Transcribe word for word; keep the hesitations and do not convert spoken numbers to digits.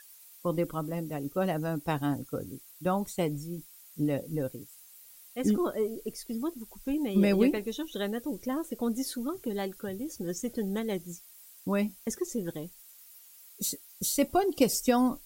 pour des problèmes d'alcool avait un parent alcoolique. Donc, ça dit le, le risque. Est-ce qu'on, excuse-moi de vous couper, mais, mais il y a, oui. il y a quelque chose que je voudrais mettre au clair, c'est qu'on dit souvent que l'alcoolisme, c'est une maladie. Oui. Est-ce que c'est vrai? C'est pas une question